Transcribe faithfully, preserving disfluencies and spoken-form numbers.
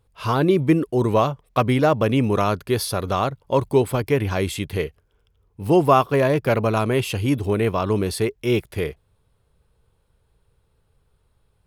ہانی بن عروہ قبیلہ بنی مراد کے سردار اور کوفہ کے رہائشی تھے۔ وہ واقعۂ کربلا میں شہید ہونے والوں میں سے ایک تھے۔